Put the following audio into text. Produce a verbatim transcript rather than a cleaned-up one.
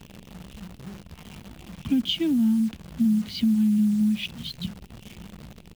Включи лампу на максимальную мощность.